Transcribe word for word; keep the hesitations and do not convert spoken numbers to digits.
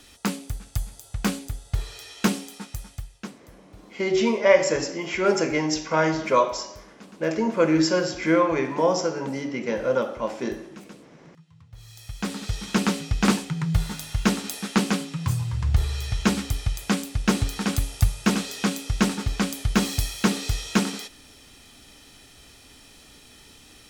Hedging acts as insurance against price drops, letting producers drill with more certainty they can earn a profit.